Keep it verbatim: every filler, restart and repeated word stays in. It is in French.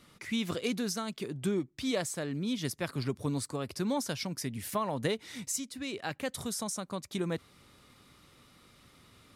Cuivre et de zinc de Pyhäsalmi, j'espère que je le prononce correctement, sachant que c'est du finlandais, situé à quatre cent cinquante kilomètres